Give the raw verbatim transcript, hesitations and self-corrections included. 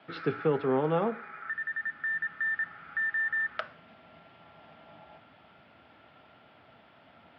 Switch the filter on now.